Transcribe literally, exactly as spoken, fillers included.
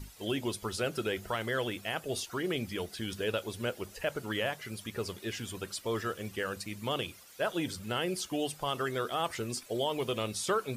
The league was presented a primarily Apple streaming deal Tuesday that was met with tepid reactions because of issues with exposure and guaranteed money. That leaves nine schools pondering their options, along with an uncertain